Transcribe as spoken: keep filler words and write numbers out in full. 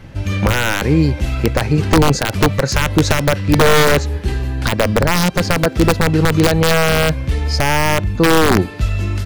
Mari kita hitung satu persatu sahabat kiddos. Ada berapa sahabat kiddos mobil-mobilannya? Satu,